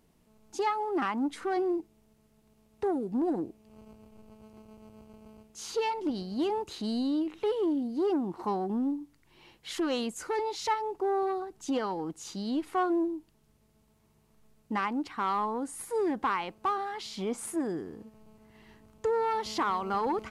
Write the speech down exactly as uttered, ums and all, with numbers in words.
江南春，杜牧。千里莺啼绿映红，水村山郭酒旗风。南朝四百八十寺，多少楼台